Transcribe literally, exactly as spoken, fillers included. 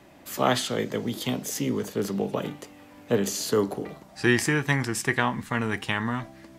flashlight that we can't see with visible light. That is so cool. So you see the things that stick out in front of the camera?